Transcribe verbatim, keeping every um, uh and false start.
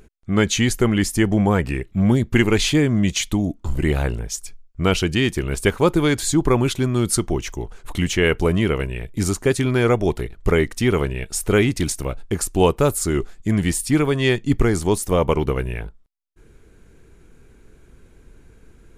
На чистом листе бумаги мы превращаем мечту в реальность. Наша деятельность охватывает всю промышленную цепочку, включая планирование, изыскательные работы, проектирование, строительство, эксплуатацию, инвестирование и производство оборудования.